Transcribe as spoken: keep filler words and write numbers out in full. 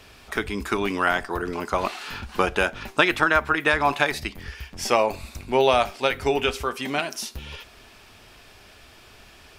cooking cooling rack or whatever you want to call it. But uh, I think it turned out pretty daggone tasty. So we'll uh, let it cool just for a few minutes.